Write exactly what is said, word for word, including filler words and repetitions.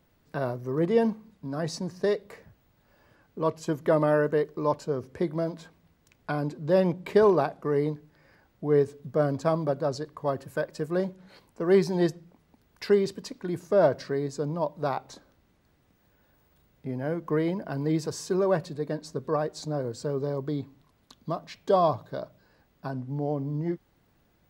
Uh, Viridian, nice and thick, lots of gum arabic, lot of pigment, and then kill that green with burnt umber does it quite effectively. The reason is trees, particularly fir trees, are not that, you know, green, and these are silhouetted against the bright snow, so they'll be much darker and more new.